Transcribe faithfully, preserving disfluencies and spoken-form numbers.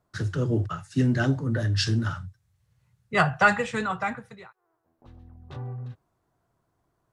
Schrift Europa. Vielen Dank und einen schönen Abend. Ja, danke schön, auch danke für die Antwort.